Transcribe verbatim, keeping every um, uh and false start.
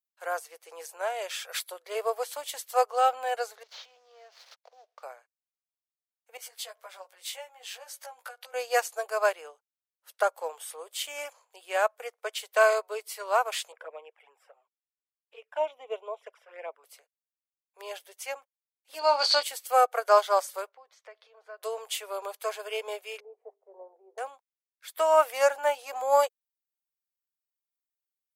Разве ты не знаешь, что для его высочества главное развлечение — скука? Весельчак пожал плечами жестом, который ясно говорил: в таком случае я предпочитаю быть лавошником, а не принцем. И каждый вернулся к своей работе. Между тем, его высочество продолжал свой путь с таким задумчивым и в то же время величественным видом, что, верно, ему